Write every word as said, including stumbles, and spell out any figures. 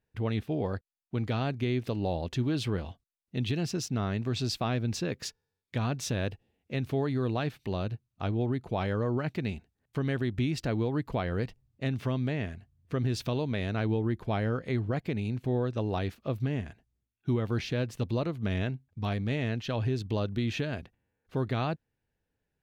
twenty-four, when God gave the law to Israel. In Genesis nine, verses five and six, God said, "And for your lifeblood I will require a reckoning. From every beast I will require it, and from man, from his fellow man I will require a reckoning for the life of man. Whoever sheds the blood of man, by man shall his blood be shed. For God